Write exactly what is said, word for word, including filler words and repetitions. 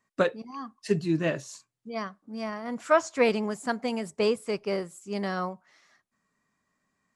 but yeah. to do this. Yeah. Yeah. And frustrating with something as basic as, you know,